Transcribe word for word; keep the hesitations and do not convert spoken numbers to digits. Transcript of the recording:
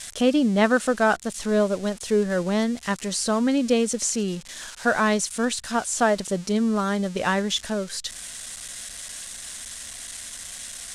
Katie never forgot the thrill that went through her when, after so many days of sea, her eyes first caught sight of the dim line of the Irish coast.